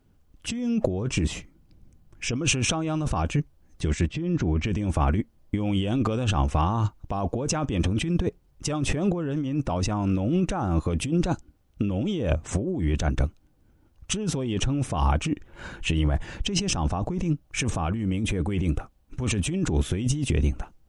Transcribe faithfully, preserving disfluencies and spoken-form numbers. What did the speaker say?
军国秩序。什么是商鞅的法治？就是君主制定法律，用严格的赏罚把国家变成军队，将全国人民导向农战和军战，农业服务于战争。之所以称法治，是因为这些赏罚规定是法律明确规定的，不是君主随机决定的，